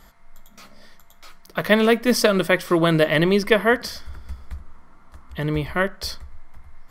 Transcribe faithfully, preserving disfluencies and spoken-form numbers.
I kind of like this sound effect for when the enemies get hurt. Enemy hurt.